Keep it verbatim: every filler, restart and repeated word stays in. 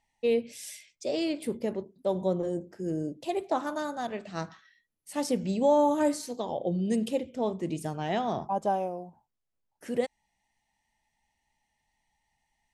제일, 제일 좋게 봤던 거는 그 캐릭터 하나하나를 다 사실 미워할 수가 없는 캐릭터들이잖아요. 맞아요. 그래